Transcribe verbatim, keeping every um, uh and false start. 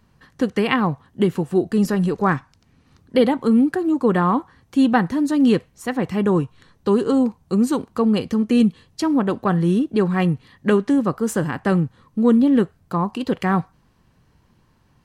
thực tế ảo để phục vụ kinh doanh hiệu quả. Để đáp ứng các nhu cầu đó thì bản thân doanh nghiệp sẽ phải thay đổi, tối ưu ứng dụng công nghệ thông tin trong hoạt động quản lý, điều hành, đầu tư vào cơ sở hạ tầng, nguồn nhân lực có kỹ thuật cao.